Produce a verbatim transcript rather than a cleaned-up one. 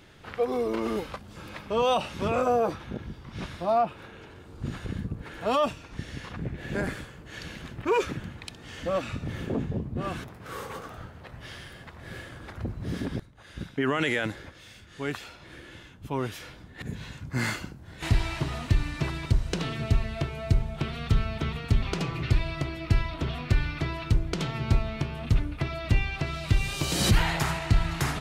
Oh, oh, oh, oh, oh, oh. We run again. Wait for it.